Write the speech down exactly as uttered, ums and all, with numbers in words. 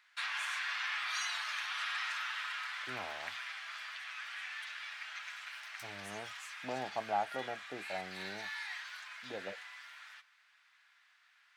หรออ๋อเมืองของความรักโรแมนติกอะไรอย่างงี้เดี๋ยวแบบ